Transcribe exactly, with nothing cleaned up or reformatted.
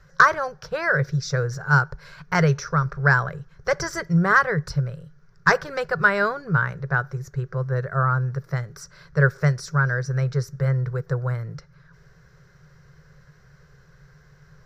I don't care if he shows up at a Trump rally. That doesn't matter to me. I can make up my own mind about these people that are on the fence, that are fence runners, and they just bend with the wind.